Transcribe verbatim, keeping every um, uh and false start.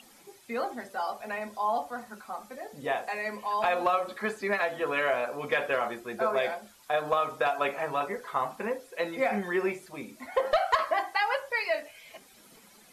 feeling herself, and I am all for her confidence. Yes. And I am all I loved Christina Aguilera. We'll get there, obviously, but, oh, like, yeah. I loved that, like, I love your confidence, and you yeah. seem really sweet. That was pretty good.